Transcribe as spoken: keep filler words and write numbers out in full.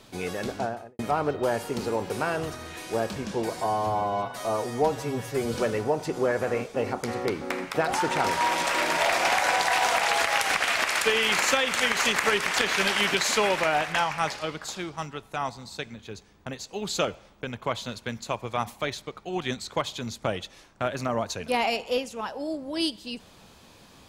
In an, uh, an environment where things are on demand, where people are uh, wanting things when they want it, wherever they, they happen to be. That's the challenge. The Save B B C Three petition that you just saw there now has over two hundred thousand signatures, and it's also been the question that's been top of our Facebook audience questions page. Uh, isn't that right, Tina? Yeah, it is right. All week you've